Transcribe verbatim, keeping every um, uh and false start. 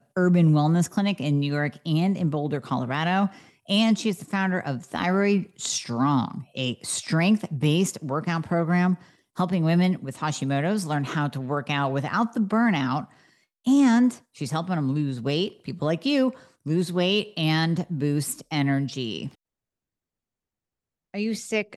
Urban Wellness Clinic in New York and in Boulder, Colorado. And she's the founder of Thyroid Strong, a strength-based workout program helping women with Hashimoto's learn how to work out without the burnout. And she's helping them lose weight, people like you, lose weight and boost energy. Are you sick